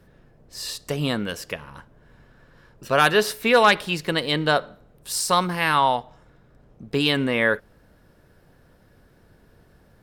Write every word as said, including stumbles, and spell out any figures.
stand this guy. But I just feel like he's going to end up somehow being there.